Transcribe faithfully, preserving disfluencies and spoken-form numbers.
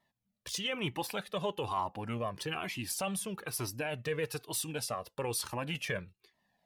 Příjemný poslech tohoto hápodu vám přináší Samsung S S D devět set osmdesát Pro s chladičem.